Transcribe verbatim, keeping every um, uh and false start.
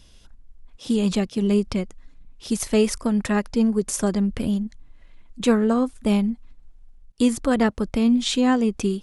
He ejaculated, his face contracting with sudden pain. Your love, then, is but a potentiality